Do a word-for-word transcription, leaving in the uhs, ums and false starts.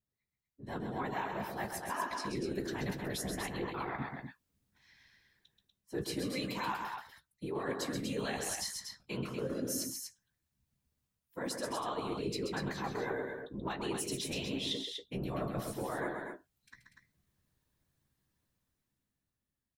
the more that reflects back to the kind of person that you are. So to recap, your to-do list includes, first of all, you need to uncover what needs to change in your before.